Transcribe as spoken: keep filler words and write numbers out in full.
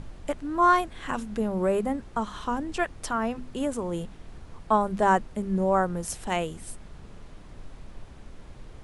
It might have been written a hundred times easily on that enormous face.